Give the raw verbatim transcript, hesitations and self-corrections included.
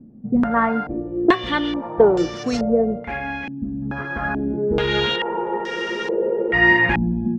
Gia Lai phát thanh từ Quy Nhơn.